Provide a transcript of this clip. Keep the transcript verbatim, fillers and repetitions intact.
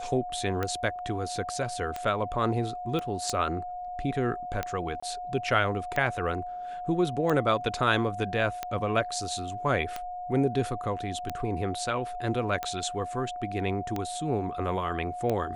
hopes in respect to a successor fell upon his little son, Peter Petrowitz, the child of Catherine, who was born about the time of the death of Alexis's wife, when the difficulties between himself and Alexis were first beginning to assume an alarming form.